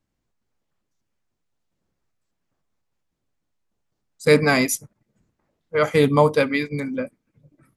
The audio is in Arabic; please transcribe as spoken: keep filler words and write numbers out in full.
سيدنا عيسى يحيي الموتى بإذن الله.